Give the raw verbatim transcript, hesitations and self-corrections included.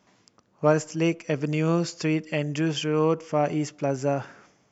Westlake Avenue Street Andrew's Road Far East Plaza